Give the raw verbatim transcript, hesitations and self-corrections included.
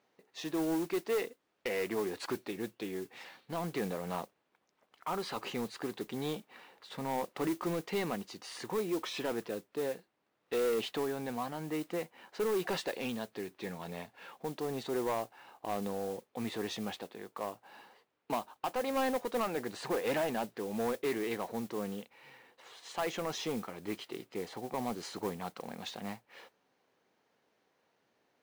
指導を受けて、えー、料理を作っているっていう、なんて言うんだろうな。ある作品を作るときに、その取り組むテーマについてすごいよく調べてあって、えー、人を呼んで学んでいて、それを活かした絵になってるっていうのがね、本当にそれは、あの、おみそれしましたというか、まあ、当たり前のことなんだけど、すごい偉いなって思える絵が本当に、最初のシーンからできていて、そこがまずすごいなと思いましたね。